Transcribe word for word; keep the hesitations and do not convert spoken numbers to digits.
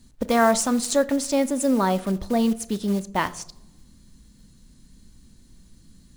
but there are some circumstances in life when plain speaking is best.